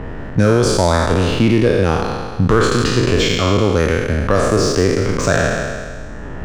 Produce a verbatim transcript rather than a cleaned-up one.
Noah was falling and he heeded it not, burst into the kitchen a little later in a breathless state of excitement.